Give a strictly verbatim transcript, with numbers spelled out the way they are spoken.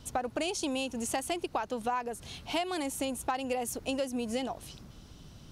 para o preenchimento de sessenta e quatro vagas remanescentes para ingresso em dois mil e dezenove.